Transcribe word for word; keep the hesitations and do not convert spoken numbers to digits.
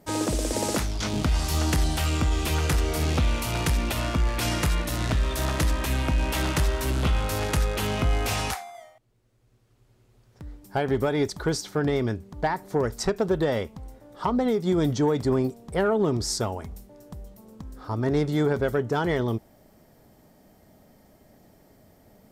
Hi everybody, it's Christopher Naiman, back for a tip of the day. How many of you enjoy doing heirloom sewing? How many of you have ever done heirloom?